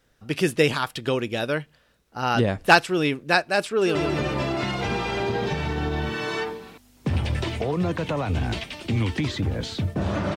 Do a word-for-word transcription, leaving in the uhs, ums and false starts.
because they have to go together. Uh, yeah, that's really that that's really. Ona Catalana, notícies.